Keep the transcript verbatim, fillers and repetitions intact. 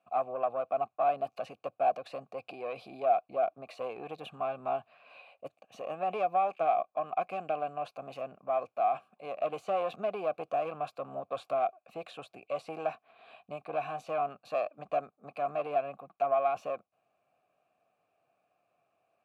avulla voi panna painetta sitten päätöksentekijöihin ja, ja miksei yritysmaailmaan. Että se median valta on agendalle nostamisen valtaa. Eli se, jos media pitää ilmastonmuutosta fiksusti esillä, niin kyllähän se on se, mitä, mikä on median niin kuin tavallaan se